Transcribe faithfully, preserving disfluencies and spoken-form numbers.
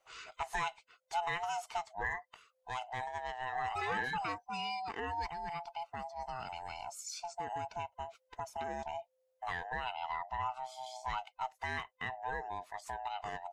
It's like, do none of these kids work? Like, none of them are really definitely, I don't think I wanted to be friends with her anyways. She's not my type of personality. No, mine either, but obviously she's like, it's not abnormal for somebody to have a